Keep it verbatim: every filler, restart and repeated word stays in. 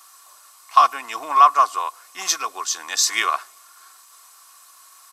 하도 일본 랍다서 인지를 걸 수 있는 시기와